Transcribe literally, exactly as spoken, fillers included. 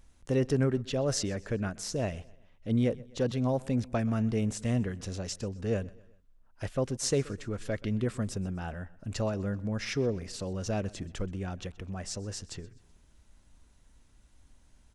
That it denoted jealousy I could not say, and yet, judging all things by mundane standards as I still did, I felt it safer to affect indifference in the matter until I learned more surely Sola's attitude toward the object of my solicitude.